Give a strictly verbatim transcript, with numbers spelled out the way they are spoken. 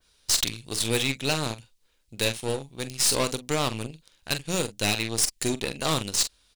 He was very glad, therefore, when he saw the Brahman and heard that he was good and honest.